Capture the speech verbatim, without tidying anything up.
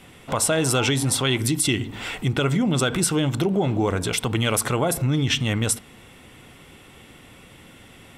опасаясь за жизнь своих детей. Интервью мы записываем в другом городе, чтобы не раскрывать нынешнее место